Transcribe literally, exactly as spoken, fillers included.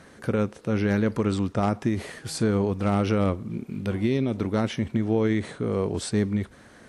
Krat ta želja po rezultatih se odraža drugje na drugačnih nivojih, osebnih.